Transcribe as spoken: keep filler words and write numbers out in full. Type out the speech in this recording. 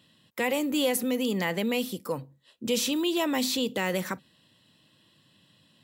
Karen Díaz Medina, de México. Yoshimi Yamashita, de Japón.